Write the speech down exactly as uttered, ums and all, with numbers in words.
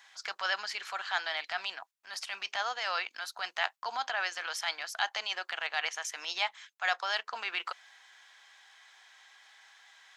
que podemos ir forjando en el camino. Nuestro invitado de hoy nos cuenta cómo a través de los años ha tenido que regar esa semilla para poder convivir con